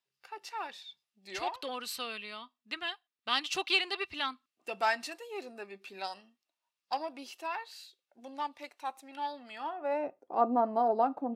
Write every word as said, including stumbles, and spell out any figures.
kaçar diyor. Çok doğru söylüyor, değil mi? Bence çok yerinde bir plan. Ya bence de yerinde bir plan. Ama Bihter bundan pek tatmin olmuyor ve Adnan'la olan